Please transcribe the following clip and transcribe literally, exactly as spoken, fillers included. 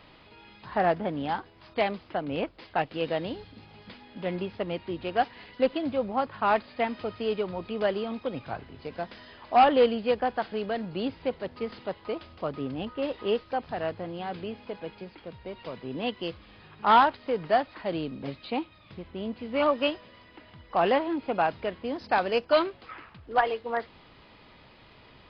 हरा धनिया स्टेम समेत काटिएगा नहीं, डंडी समेत लीजिएगा, लेकिन जो बहुत हार्ड स्टेम्प होती है, जो मोटी वाली है, उनको निकाल दीजिएगा। और ले लीजिएगा तकरीबन बीस से पच्चीस पत्ते पुदीने के, एक कप हरा धनिया, बीस से पच्चीस पत्ते पुदीने के, आठ से दस हरी मिर्चें। ये तीन चीजें हो गई। कॉलर है, उनसे बात करती हूँ। अस्सलाम वालेकुम। वालेकुम अस्सलाम।